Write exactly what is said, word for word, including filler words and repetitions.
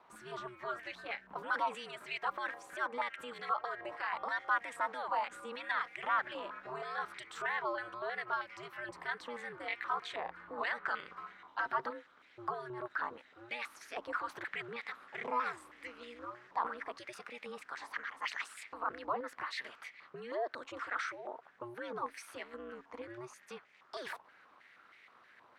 В свежем воздухе. В магазине «Светофор» все для активного отдыха. Лопаты садовые, семена, грабли. We love to travel and learn about different countries and their culture. Welcome. А потом голыми руками, без всяких острых предметов. Раз, двинул. Там у них какие-то секреты есть, кожа сама разошлась. Вам не больно, спрашивает? Нет, очень хорошо. Вынул все внутренности и